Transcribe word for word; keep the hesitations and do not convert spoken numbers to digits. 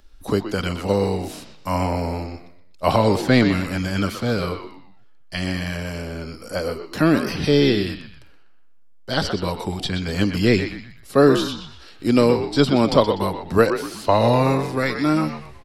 quick that involve um, a Hall of Famer in the N F L and a current head basketball coach in the N B A. First, you know, just want to talk about Brett Favre right now.